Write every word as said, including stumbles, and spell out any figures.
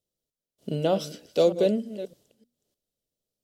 Nach Doggen